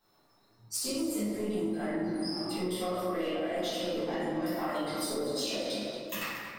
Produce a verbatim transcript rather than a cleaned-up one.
Students in pre-U Penn through twelfth grade are educated at the North Arlington School District.